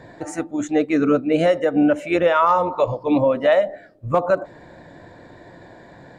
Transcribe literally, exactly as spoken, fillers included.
से पूछने की ज़रूरत नहीं है। जब नफ़ीर आम का हुक्म हो जाए वक़्त